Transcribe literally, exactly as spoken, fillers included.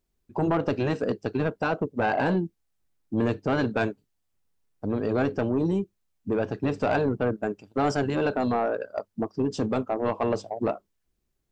يكون برضه التكلفه التكلفه بتاعته تبقى اقل من الاقتراض البنكي. تمام، الايجار التمويلي بيبقى تكلفته اقل من الاقتراض البنكي. فده مثلا ليه يقول لك انا ما ما اقترضتش البنك على طول اخلص عقود، لا